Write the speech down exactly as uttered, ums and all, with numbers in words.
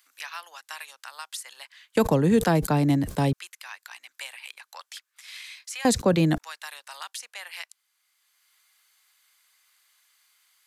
ja haluaa tarjota lapselle joko lyhytaikainen tai pitkäaikainen perhe ja koti. Sijaiskodin voi tarjota lapsiperhe